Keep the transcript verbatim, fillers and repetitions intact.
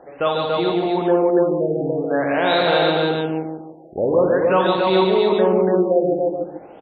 يستغفرون للذين آمنوا ويستغفرون